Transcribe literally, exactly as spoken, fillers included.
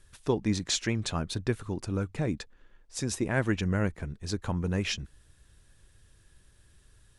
thought these extreme types are difficult to locate, since the average American is a combination.